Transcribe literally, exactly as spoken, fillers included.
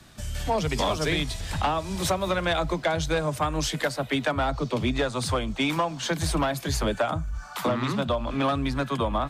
Môže byť, môže byť. A samozrejme, ako každého fanúšika sa pýtame, ako to vidia so svojím tímom. Všetci sú majstri sveta, len, mm-hmm. my, sme doma, my len my sme tu doma.